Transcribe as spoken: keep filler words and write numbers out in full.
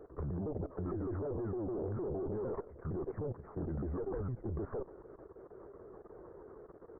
Les gens aujourd'hui ont des articulations qui sont des apparitions de force.